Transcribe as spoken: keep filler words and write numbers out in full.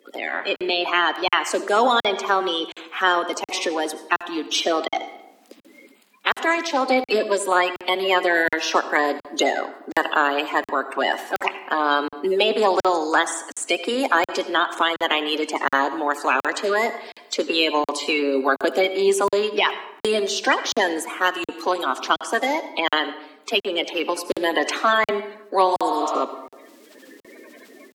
there. It may have, yeah. So go on and tell me how the texture was after you chilled it. After I chilled it, it was like any other shortbread dough that I had worked with. Okay. Um, maybe a little less sticky. I did not find that I needed to add more flour to it to be able to work with it easily. Yeah. The instructions have you pulling off chunks of it and taking a tablespoon at a time, rolling into a